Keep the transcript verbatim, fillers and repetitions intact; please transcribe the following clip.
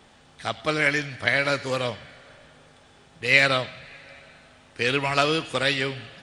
கப்பல்களின் பயண தூரம் நேரம் பெருமளவு குறையும்